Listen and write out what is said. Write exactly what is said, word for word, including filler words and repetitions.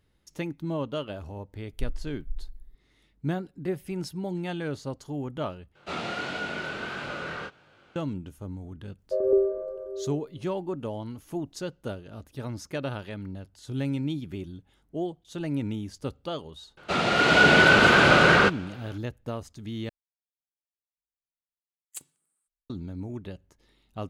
Misstänkt mördare har pekats ut. Men det finns många lösa trådar. Dömd för mordet. Så jag och Dan fortsätter att granska det här ämnet så länge ni vill och så länge ni stöttar oss. Det är lättast via Palmemordet. Alltså